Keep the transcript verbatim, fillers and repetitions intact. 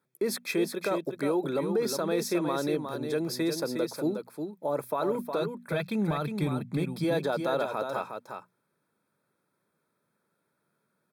इस क्षेत्र का उपयोग लंबे समय से माने भंजंग से संदकफू और फालूट तक ट्रैकिंग मार्ग के रूप में किया जाता रहा था।